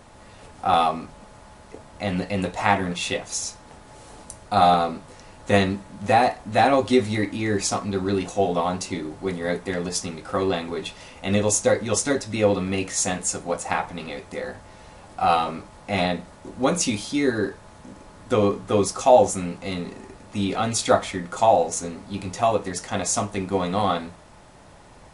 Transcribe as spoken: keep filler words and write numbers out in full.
um, and and the pattern shifts, um, then that that'll give your ear something to really hold on to when you're out there listening to crow language, and it'll start you'll start to be able to make sense of what's happening out there. Um, and once you hear the, those calls and, and the unstructured calls, and you can tell that there's kind of something going on,